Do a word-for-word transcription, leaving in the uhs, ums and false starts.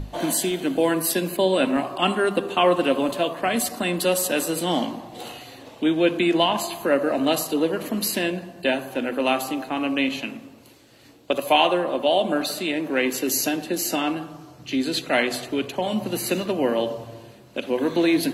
Conceived and born sinful and are under the power of the devil until Christ claims us as his own. We would be lost forever unless delivered from sin, death, and everlasting condemnation. But the Father of all mercy and grace has sent his Son, Jesus Christ, who atoned for the sin of the world, that whoever believes in